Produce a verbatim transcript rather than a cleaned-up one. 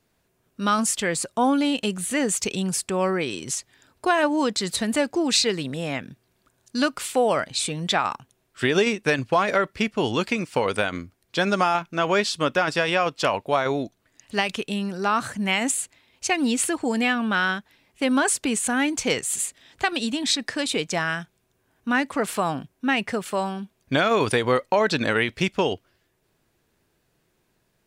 Monsters only exist in stories. 怪物只存在故事里面。Look for 寻找。Really? Then why are people looking for them? 真的吗？那为什么大家要找怪物？ Like in Loch Ness, 像尼斯湖那样吗？ They must be scientists. 他们一定是科学家。Microphone, 麦克风。No, they were ordinary people.